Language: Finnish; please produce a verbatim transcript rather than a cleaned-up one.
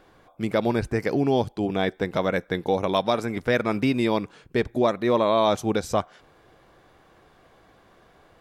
mikä monesti ehkä unohtuu näiden kavereiden kohdalla, varsinkin Fernandinhon Pep Guardiolalla alaisuudessa.